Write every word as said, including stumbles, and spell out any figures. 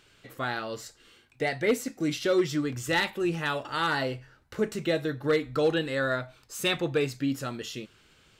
files that basically shows you exactly how I put together great golden era sample-based beats on Maschine.